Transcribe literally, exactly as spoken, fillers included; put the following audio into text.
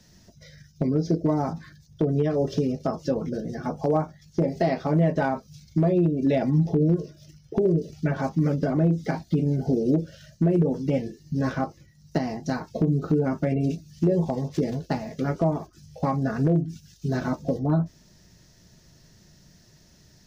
ผมรู้สึกว่าตัวนี้โอเคตอบโจทย์เลยนะครับเพราะว่าเสียงแตกเขาเนี่ยจะไม่แหลมพุ้งพุ่งนะครับมันจะไม่กัดกินหูไม่โดดเด่นนะครับแต่จะคุมเครือไปในเรื่องของเสียงแตกแล้วก็ความหนานุ่มนะครับผมว่า